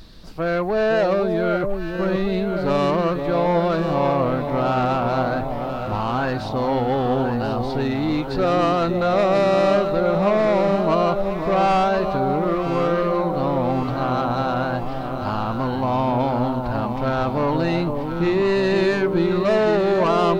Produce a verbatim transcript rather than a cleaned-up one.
Farewell, your springs of joy are dry. My soul now seeks another home, a brighter world on high. I'm a long time traveling here below. I'm